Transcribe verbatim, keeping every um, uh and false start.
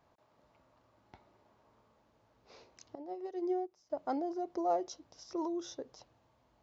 она вернется она заплачет слушать